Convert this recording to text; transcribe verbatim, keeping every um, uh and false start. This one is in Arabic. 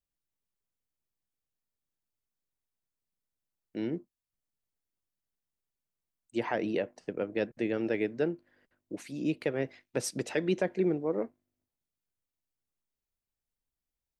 امم. دي حقيقة بتبقى بجد جامدة جدا. وفي ايه كمان؟ بس بتحبي تاكلي من بره؟